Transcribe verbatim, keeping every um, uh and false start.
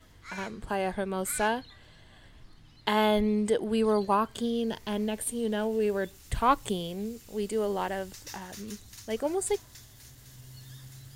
um, Playa Hermosa. And we were walking, and next thing you know, we were talking. We do a lot of, um, like, almost like